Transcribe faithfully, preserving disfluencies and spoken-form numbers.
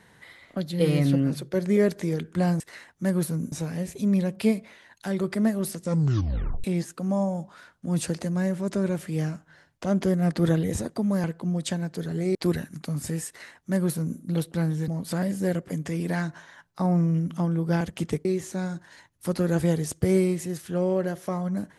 Oye, suena Em, súper divertido el plan. Me gustan, ¿sabes? Y mira que algo que me gusta también es como mucho el tema de fotografía, tanto de naturaleza como de dar con mucha naturaleza. Entonces, me gustan los planes de, como, ¿sabes? De repente ir a, a un, a un lugar que te interesa, fotografiar especies, flora, fauna.